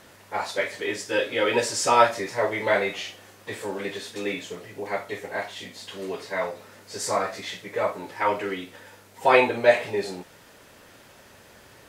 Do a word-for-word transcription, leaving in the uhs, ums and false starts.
aspect of it is that, you know, in a society is how we manage different religious beliefs, when people have different attitudes towards how society should be governed. How do we find a mechanism